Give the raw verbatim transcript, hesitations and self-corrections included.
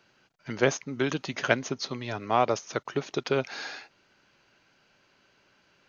Im Westen bildet die Grenze zu Myanmar das zerklüftete